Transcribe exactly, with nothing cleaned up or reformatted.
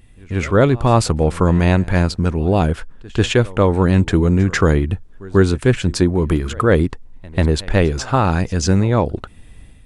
It is rarely possible for a man past middle life to shift over into a new trade where his efficiency will be as great and his pay as high as in the old.